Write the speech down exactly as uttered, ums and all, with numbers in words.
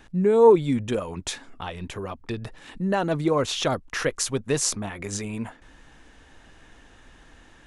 "No, you don't," I interrupted. "None of your sharp tricks with this magazine."